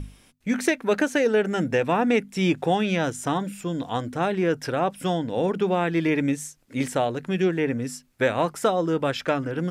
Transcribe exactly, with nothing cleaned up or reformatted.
Yüksek vaka sayılarının devam ettiği Konya, Samsun, Antalya, Trabzon, Ordu valilerimiz, il sağlık müdürlerimiz ve halk sağlığı başkanlarımız